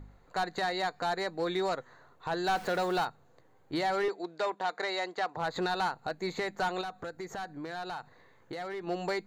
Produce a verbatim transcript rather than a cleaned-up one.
सरकारच्या या कार्यबोलीवर हल्ला चढवला। यावेळी उद्धव ठाकरे यांच्या भाषणाला अतिशय चांगला प्रतिसाद मिळाला। यावेळी मुंबईत